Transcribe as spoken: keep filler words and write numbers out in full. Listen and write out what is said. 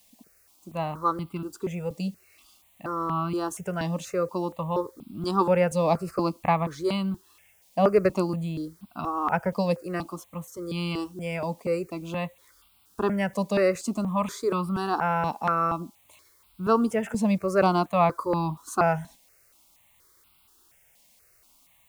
teda hlavne tie ľudské životy, je asi to najhoršie okolo toho, nehovoriac o akýchkoľvek právach žien, el gé bé té ľudí, akákoľvek inakosť proste nie je, nie je OK, takže pre mňa toto je ešte ten horší rozmer a, a veľmi ťažko sa mi pozerá na to, ako sa